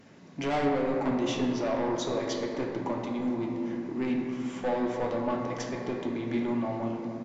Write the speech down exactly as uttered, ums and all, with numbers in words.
Dry weather conditions are also expected to continue with rainfall for the month expected to be below normal.